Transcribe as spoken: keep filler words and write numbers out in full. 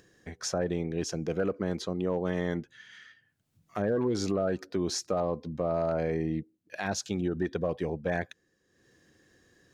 exciting recent developments on your end. I always like to start by asking you a bit about your back.